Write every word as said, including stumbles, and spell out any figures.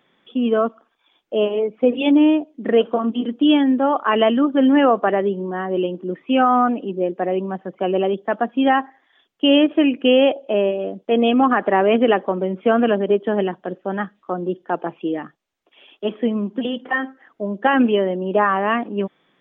tejidos, eh, se viene reconvirtiendo a la luz del nuevo paradigma de la inclusión y del paradigma social de la discapacidad, que es el que eh, tenemos a través de la Convención de los Derechos de las Personas con Discapacidad. Eso implica un cambio de mirada y un